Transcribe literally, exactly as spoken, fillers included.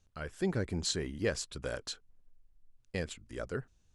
"I think I can say yes to that," answered the other.